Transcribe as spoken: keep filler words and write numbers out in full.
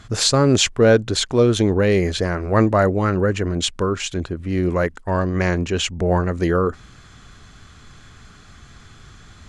The sun spread disclosing rays, and one by one regiments burst into view like armed men just born of the earth.